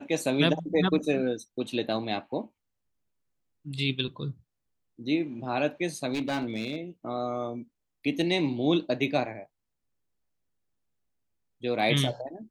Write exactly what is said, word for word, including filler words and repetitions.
के मैं संविधान पे मैं कुछ पूछ लेता हूँ मैं आपको। जी बिल्कुल। जी, भारत के संविधान में अ, कितने मूल अधिकार है, जो राइट्स हम्म। आता है ना,